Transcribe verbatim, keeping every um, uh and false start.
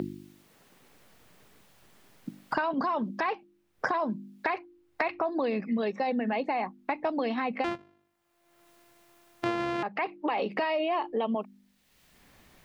Không không, cách không, cách cách có mười mười cây, mười mấy cây à? Cách có mười hai cây. Cách bảy cây á là một